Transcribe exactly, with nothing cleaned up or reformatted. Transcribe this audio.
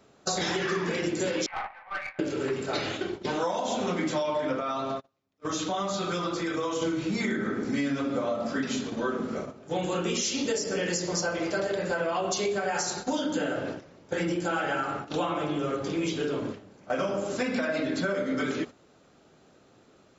We're also going to be talking about the responsibility of those who hear men of God preach the Word of God. Vom vorbi și despre responsabilitatea pe care o au cei care ascultă predicarea oamenilor trimiși de Domnul. I don't think I need to tell you, but if you